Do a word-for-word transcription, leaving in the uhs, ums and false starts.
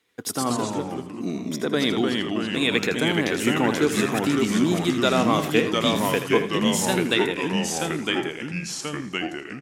Ce temps-là, c'était bien beau. Mais avec le temps, ce compte-là vous a coûté des milliers de dollars en frais, puis il ne fait pas une scène d'intérêt.